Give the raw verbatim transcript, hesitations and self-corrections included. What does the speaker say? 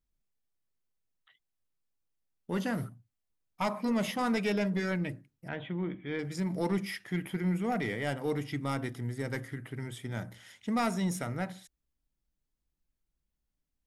Hocam, aklıma şu anda gelen bir örnek. Yani şu bu e, bizim oruç kültürümüz var ya, yani oruç ibadetimiz ya da kültürümüz filan. Şimdi bazı insanlar